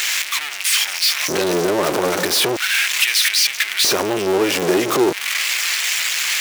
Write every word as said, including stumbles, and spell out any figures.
Bien évidemment, la première question, qu'est-ce que c'est que le serment moorish-judaïco ?